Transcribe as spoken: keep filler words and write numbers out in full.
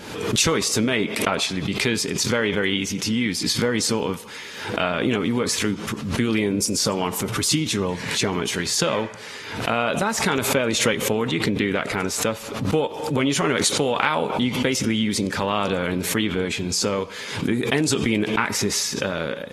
choice to make, actually, because it's very, very easy to use. It's very sort of, uh, you know, it works through booleans and so on for procedural geometry. So uh, that's kind of fairly straightforward. You can do that kind of stuff. But when you're trying to export out, you're basically using Collada in the free version. So it ends up being axis uh,